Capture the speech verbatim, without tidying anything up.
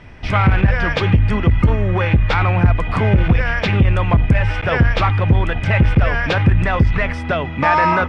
Trying not to really do the fool way. I don't have a cool way. Being on my best though. Block 'em on the text though. Nothing else next though. Not another.